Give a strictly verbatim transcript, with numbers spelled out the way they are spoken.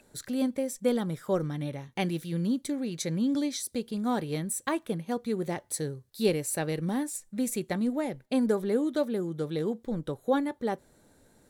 los clientes de la mejor manera. And if you need to reach an English-speaking audience, I can help you with that too. ¿Quieres saber más? Visita mi web en w w w punto juana plata punto com.